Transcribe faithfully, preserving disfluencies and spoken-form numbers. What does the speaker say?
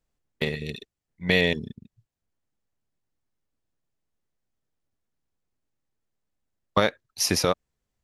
Et- mais ouais, c'est ça.